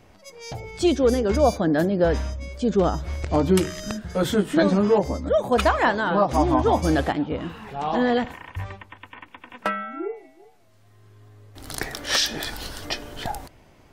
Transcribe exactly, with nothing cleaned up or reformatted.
记住那个弱混的那个，记住啊。哦，就是，呃，是全程弱混的。弱混当然了，好好弱混的感觉。来来来。